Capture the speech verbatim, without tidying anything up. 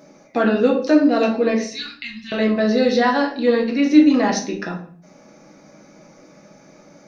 però dubten de la connexió entre la invasió Jaga i una crisi dinàstica.